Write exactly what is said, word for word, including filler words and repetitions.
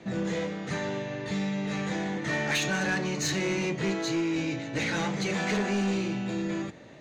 Až na hranici bytí nechám tě krví.